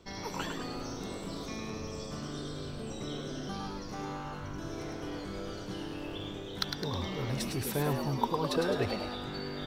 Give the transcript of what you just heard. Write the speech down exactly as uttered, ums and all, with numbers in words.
Well, at least we found one quite early.